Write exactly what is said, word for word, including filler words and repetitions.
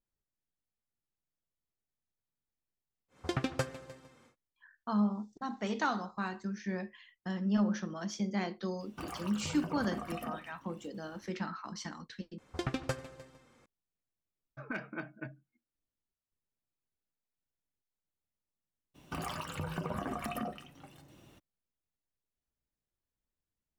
哦，那北岛的话，就是，呃，你有什么现在都已经去过的地方，然后觉得非常好，想要推荐？